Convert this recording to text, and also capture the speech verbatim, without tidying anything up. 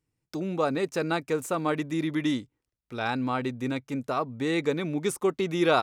ತುಂಬಾನೇ ಚೆನ್ನಾಗ್ ಕೆಲ್ಸ ಮಾಡಿದೀರಿ ಬಿಡಿ! ಪ್ಲಾನ್ ಮಾಡಿದ್ ದಿನಕ್ಕಿಂತ ಬೇಗನೆ ಮುಗಿಸ್ಕೊಟ್ಟಿದೀರ!